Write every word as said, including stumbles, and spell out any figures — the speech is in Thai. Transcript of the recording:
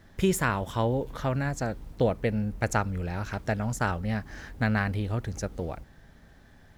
พี่สาวเขาเขาน่าจะตรวจเป็นประจำอยู่แล้วครับแต่น้องสาวเนี่ยนานๆทีเขาถึงจะตรวจ